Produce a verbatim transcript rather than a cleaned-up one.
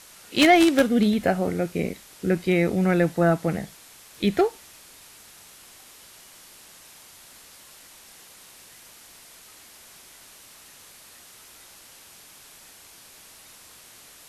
Y de ahí verduritas o lo que, lo que uno le pueda poner. ¿Y tú?